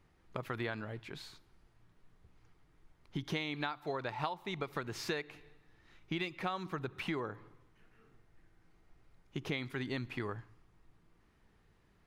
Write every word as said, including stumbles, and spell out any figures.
but for the unrighteous. He came not for the healthy, but for the sick. He didn't come for the pure. He came for the impure.